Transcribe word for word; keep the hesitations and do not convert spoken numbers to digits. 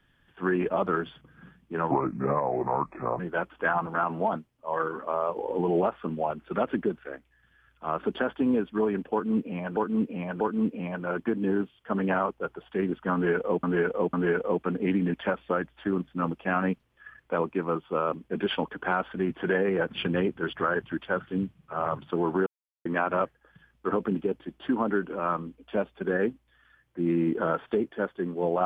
three others. You know, right now in our county, that's down around one or uh, a little less than one. So that's a good thing. Uh, so testing is really important and important and important. And uh, good news coming out that the state is going to open the open the open eighty new test sites too in Sonoma County. That will give us uh, additional capacity. Today at Chenate, there's drive-through testing. Um, so we're really ramping that up. We're hoping to get to two hundred um, tests today. The uh, state testing will allow